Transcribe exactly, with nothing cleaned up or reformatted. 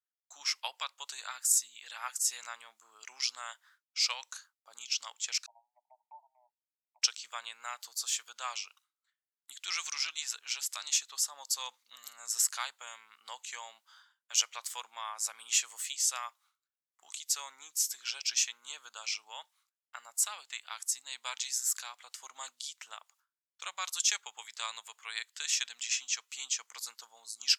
Kurz opadł po tej akcji, reakcje na nią były różne, szok, paniczna ucieczka, oczekiwanie na to, co się wydarzy. Niektórzy wróżyli, że stanie się to samo co ze Skype'em, Nokią, że platforma zamieni się w Office'a. Póki co nic z tych rzeczy się nie wydarzyło, a na całej tej akcji najbardziej zyskała platforma GitLab, która bardzo ciepło powitała nowe projekty, siedemdziesięciopięcioprocentową zniżkę